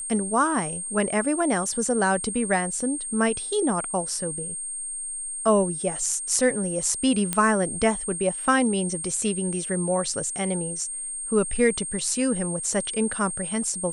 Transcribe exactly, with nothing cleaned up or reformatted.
And why, when everyone else was allowed to be ransomed, might he not also be? Oh yes, certainly a speedy, violent death would be a fine means of deceiving these remorseless enemies, who appeared to pursue him with such incomprehensible